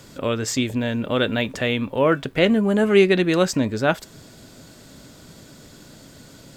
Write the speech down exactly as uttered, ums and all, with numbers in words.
or this evening, or at night time, or depending whenever you're going to be listening, because after